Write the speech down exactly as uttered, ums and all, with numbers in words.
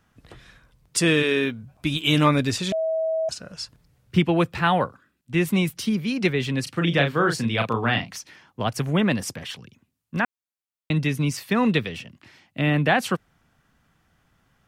to be in on the decision process. People with power. Disney's T V division is pretty diverse in the upper ranks. Lots of women especially. Not in Disney's film division. And that's